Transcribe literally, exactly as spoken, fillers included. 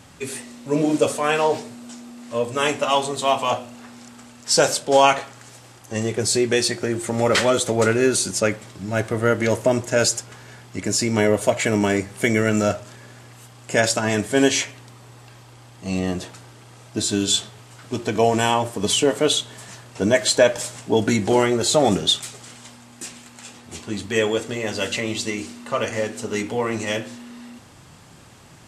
We've removed the final of nine thousandths off of Seth's block, and you can see basically from what it was to what it is. It's like my proverbial thumb test. You can see my reflection of my finger in the cast iron finish, and this is good to go now for the surface. The next step will be boring the cylinders. Please bear with me as I change the cutter head to the boring head.